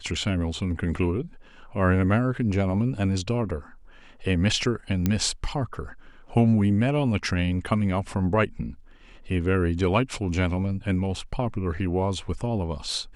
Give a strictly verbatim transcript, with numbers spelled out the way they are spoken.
Mister Samuelson concluded, are an American gentleman and his daughter, a Mister and Miss Parker, whom we met on the train coming up from Brighton. A very delightful gentleman, and most popular he was with all of us.